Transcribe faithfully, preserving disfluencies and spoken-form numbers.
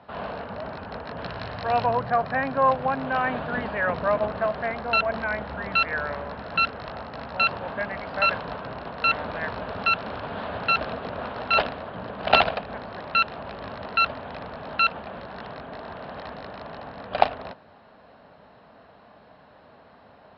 Bravo Hotel Tango one nine three zero. Bravo Hotel Tango one nine three zero. Multiple ten eighty-seven. There.